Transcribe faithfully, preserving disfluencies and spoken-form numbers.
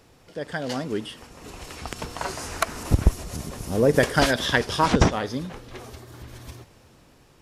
That kind of language. I like that kind of hypothesizing.